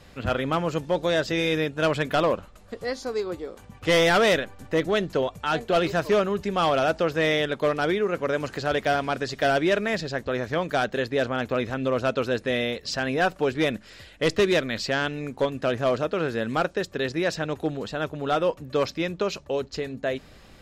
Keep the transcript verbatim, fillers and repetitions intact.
Nos arrimamos un poco y así entramos en calor. Eso digo yo. Que, a ver, te cuento, actualización, última hora, datos del coronavirus, recordemos que sale cada martes y cada viernes, esa actualización, cada tres días van actualizando los datos desde Sanidad. Pues bien, este viernes se han contabilizado los datos, desde el martes, tres días se han, acumu- se han acumulado doscientos ochenta y